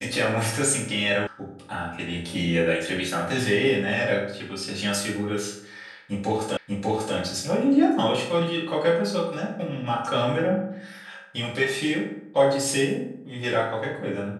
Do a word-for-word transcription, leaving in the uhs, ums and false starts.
Tinha muito assim, quem era o- aquele que ia dar entrevista na T V, né? Era tipo, você tinha as figuras importantes, assim. Hoje em dia não, hoje pode, qualquer pessoa, né, com uma câmera e um perfil pode ser e virar qualquer coisa, né?